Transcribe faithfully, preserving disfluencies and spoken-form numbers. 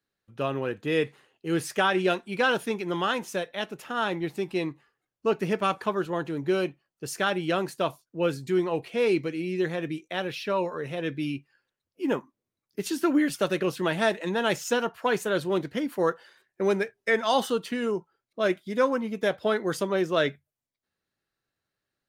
done what it did. It was Scotty Young. You got to think in the mindset at the time, you're thinking, look, the hip hop covers weren't doing good. The Scotty Young stuff was doing okay, but it either had to be at a show or it had to be, you know, it's just the weird stuff that goes through my head. And then I set a price that I was willing to pay for it. And when the, and also too, like, you know, when you get that point where somebody's like,